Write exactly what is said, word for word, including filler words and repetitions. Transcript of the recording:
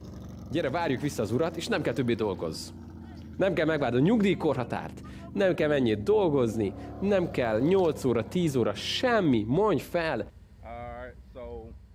Gyere, várjuk vissza az urat, és nem kell többé dolgozz. Nem kell megvárni a nyugdíjkorhatárt. Nem kell mennyit dolgozni. Nem kell nyolc óra, tíz óra, semmi. Mondj fel.